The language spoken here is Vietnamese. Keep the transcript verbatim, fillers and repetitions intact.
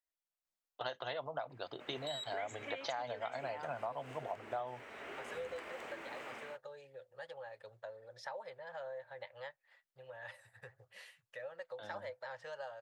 tôi thấy tôi thấy ông lúc nào cũng kiểu tự tin ấy, hả mình đẹp trai này nọ cái này chắc là nó không có bỏ mình đâu. Hồi xưa tôi tôi tin vậy, hồi xưa tôi nói chung là cụm từ xấu thì nó hơi hơi nặng á, nhưng mà kiểu nó cũng ừ. xấu thiệt. Hồi xưa là